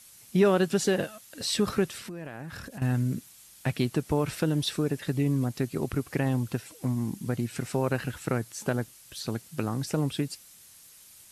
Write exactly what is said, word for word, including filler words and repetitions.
Ja, dit was 'n so groot voorreg. Ehm um, ek het 'n paar films voor dit gedoen, maar toe ek die oproep kry om te om by die vervaardiger gevra het, stel ek sal ek belangstel om so iets